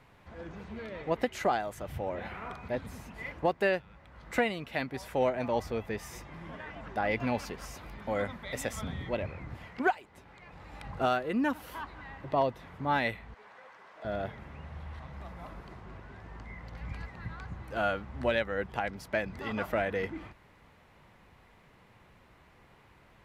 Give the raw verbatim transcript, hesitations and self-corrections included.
what the trials are for. That's what the training camp is for, and also this diagnosis or assessment, whatever. Right! Uh, enough about my uh, uh, whatever time spent in a Friday.